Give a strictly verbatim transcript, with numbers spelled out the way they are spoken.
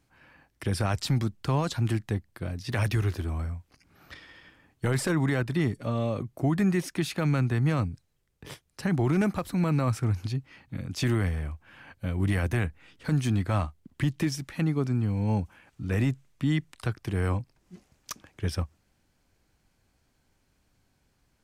그래서 아침부터 잠들 때까지 라디오를 들어요. 열 살 우리 아들이 어, 골든디스크 시간만 되면 잘 모르는 팝송만 나와서 그런지 지루해해요. 우리 아들 현준이가 비틀즈 팬이거든요. Let it be 부탁드려요. 그래서